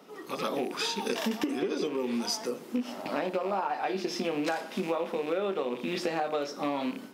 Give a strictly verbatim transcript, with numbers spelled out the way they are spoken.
I was like, oh shit, there is a room in this stuff. I ain't gonna lie, I used to see him knock people out for real though. He used to have us um